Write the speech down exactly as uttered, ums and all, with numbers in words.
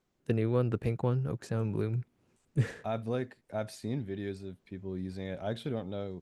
The new one, the pink one, Oak Sound Bloom. I've like I've seen videos of people using it. I actually don't know